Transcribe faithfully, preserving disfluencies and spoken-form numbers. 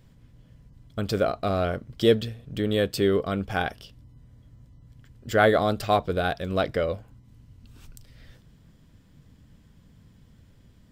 onto the uh, gibbed dunya to unpack. Drag it on top of that and let go.